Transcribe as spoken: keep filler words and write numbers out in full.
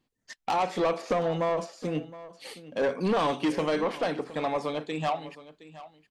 Ah, tilápia e salmão, nossa, sim. É, não, aqui você vai gostar, então, porque na Amazônia tem realmente